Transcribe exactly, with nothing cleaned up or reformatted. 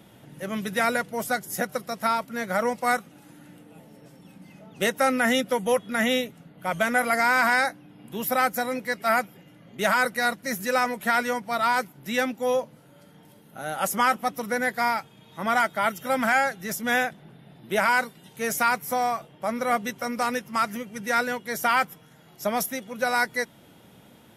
एवं विद्यालय पोषक क्षेत्र तथा अपने घरों पर वेतन नहीं तो वोट नहीं का बैनर लगाया है। दूसरा चरण के तहत बिहार के अड़तीस जिला मुख्यालयों पर आज डीएम को स्मारक पत्र देने का हमारा कार्यक्रम है, जिसमें बिहार के सात सौ पंद्रह वित्त अनुदानित माध्यमिक विद्यालयों के साथ समस्तीपुर जिला के